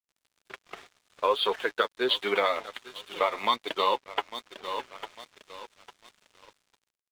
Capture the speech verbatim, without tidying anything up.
Also picked up this dude uh, about a month ago. A month ago. A month ago.